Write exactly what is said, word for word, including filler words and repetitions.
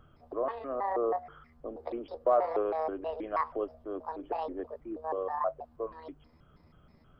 În principal, din a fost Comisia Executivă a Sectorului